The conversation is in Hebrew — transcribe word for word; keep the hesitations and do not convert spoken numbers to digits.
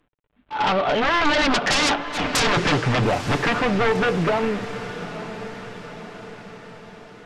היה עולה מכה טיפה יותר כבדה, וככה זה עובד גם